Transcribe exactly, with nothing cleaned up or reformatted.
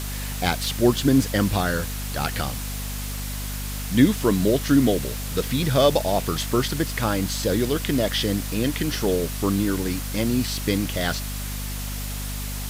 at sportsmans empire dot com. New from Moultrie Mobile, the Feed Hub offers first-of-its-kind cellular connection and control for nearly any spin cast